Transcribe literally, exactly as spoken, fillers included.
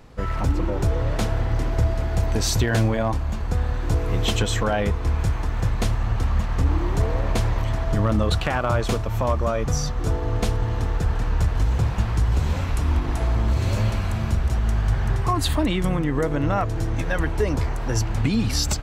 Very comfortable. This steering wheel, it's just right. You run those cat eyes with the fog lights. Oh, it's funny, even when you're revving it up, you never think this beast